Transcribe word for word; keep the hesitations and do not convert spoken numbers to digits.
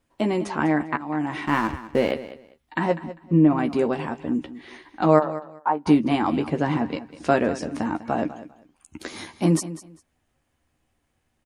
an entire hour and a half that I have no idea what happened. Or I do now because I have photos of that. But and